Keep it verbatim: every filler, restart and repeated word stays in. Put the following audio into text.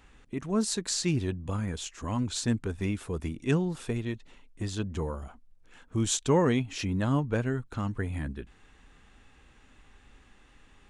It was succeeded by a strong sympathy for the ill-fated Isidora, whose story she now better comprehended.